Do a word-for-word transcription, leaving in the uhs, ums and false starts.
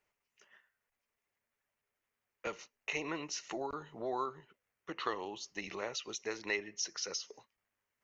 Of Caiman's four war patrols, the last was designated successful.